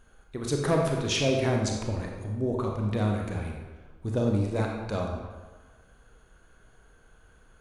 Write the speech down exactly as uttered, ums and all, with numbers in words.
It was a comfort to shake hands upon it and walk up and down again, with only that done.